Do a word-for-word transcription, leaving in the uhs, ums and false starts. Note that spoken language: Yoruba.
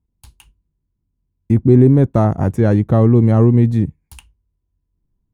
ìpele mẹ́ta àti àyíká olómi aró méjì.